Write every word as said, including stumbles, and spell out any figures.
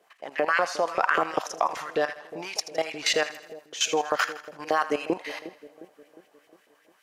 En daarnaast hadden we aandacht over de niet-medische zorg nadien.